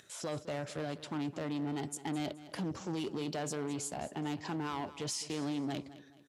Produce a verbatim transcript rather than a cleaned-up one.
float there for like twenty, thirty minutes, and it completely does a reset. And I come out just feeling like